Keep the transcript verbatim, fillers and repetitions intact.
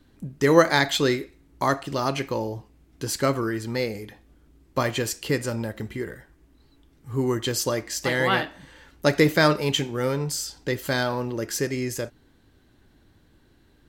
there were actually archaeological discoveries made by just kids on their computer who were just like staring like at, like they found ancient ruins. They found like cities that